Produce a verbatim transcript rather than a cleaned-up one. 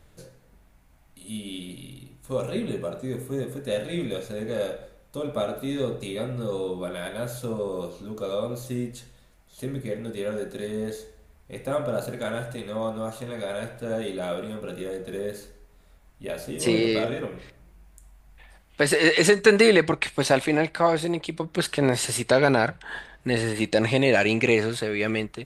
Y fue horrible el partido, fue, fue terrible, o sea, era todo el partido tirando bananazos, Luka Doncic, siempre queriendo tirar de tres, estaban para hacer canasta y no, no hacían la canasta y la abrían para tirar de tres, y así, bueno, Sí, perdieron. pues e- es entendible porque pues al final y al cabo es un equipo pues que necesita ganar, necesitan generar ingresos obviamente